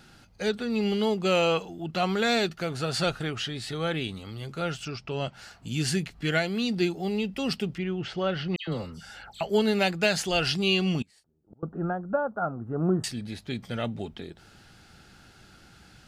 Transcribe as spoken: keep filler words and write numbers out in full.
Это немного утомляет, как засахарившееся варенье. Мне кажется, что язык пирамиды, он не то что переусложнен, а он иногда сложнее мысли. Вот иногда там, где мысль действительно работает,